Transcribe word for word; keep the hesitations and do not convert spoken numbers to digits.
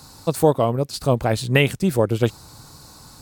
het voorkomen dat de stroomprijs dus negatief wordt. Dus dat